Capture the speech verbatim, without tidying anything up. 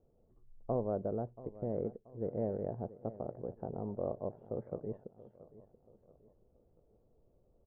Over the last decade, the area has suffered with a number of social issues.